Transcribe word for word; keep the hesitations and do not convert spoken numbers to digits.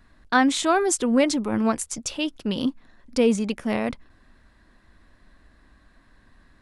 "I'm sure Mister Winterbourne wants to take me," Daisy declared.